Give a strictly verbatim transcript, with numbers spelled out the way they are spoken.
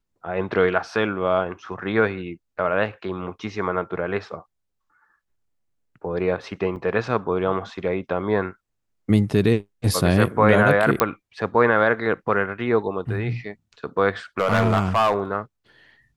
adentro de la selva, en sus ríos, y la verdad es que hay muchísima naturaleza. Podría, si te interesa, podríamos ir ahí también, Me porque interesa, se ¿eh? puede La verdad navegar que... por, se puede navegar que- por el río, como te Ah, dije, se puede explorar la ah, fauna.